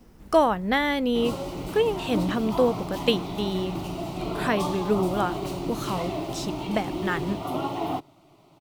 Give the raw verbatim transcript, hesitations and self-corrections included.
ก่อนหน้านี้ก็ยังเห็นทำตัวปกติดีใครไปรู้ล่ะว่าเขาคิดแบบนั้น